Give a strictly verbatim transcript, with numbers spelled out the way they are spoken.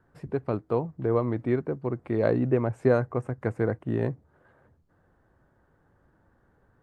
sí te faltó, debo admitirte, porque hay demasiadas cosas que hacer aquí, ¿eh?